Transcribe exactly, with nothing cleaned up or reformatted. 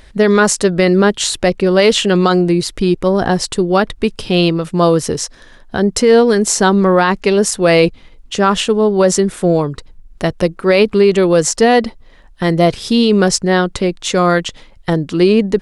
There must have been much speculation among these people as to what became of Moses, until in some miraculous way Joshua was informed that the great leader was dead and that he must now take charge and lead the